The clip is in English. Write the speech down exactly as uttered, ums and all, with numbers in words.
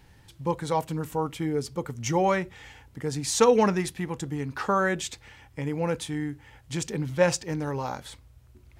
This book is often referred to as a book of joy because he so wanted these people to be encouraged and he wanted to just invest in their lives.